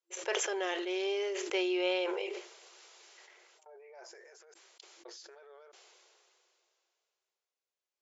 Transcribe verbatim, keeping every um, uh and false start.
personales de I B M. No me digas eso, es mero, mero.